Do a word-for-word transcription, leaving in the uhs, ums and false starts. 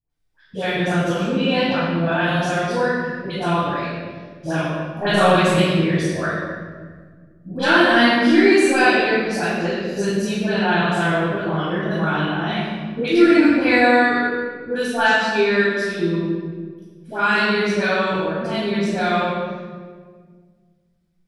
Sharing this on social media, talking about Island Stars work, it's all great. So, as always, thank you for your support. John, I'm curious about your perspective, since you've been at Island Star a little bit longer than Ron and I. If you were to compare this last year to five years ago or ten years ago,